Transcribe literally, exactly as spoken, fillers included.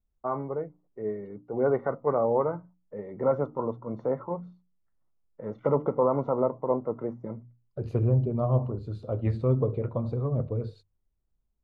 hambre. Eh, te voy a dejar por ahora. Eh, gracias por los consejos. Eh, espero que podamos hablar pronto, Cristian. Excelente, no, pues es- aquí estoy, cualquier consejo me puedes